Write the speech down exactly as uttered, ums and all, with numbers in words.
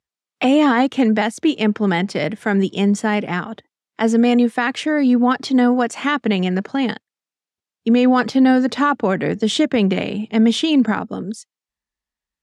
A I can best be implemented from the inside out. As a manufacturer, you want to know what's happening in the plant. You may want to know the top order, the shipping day, and machine problems.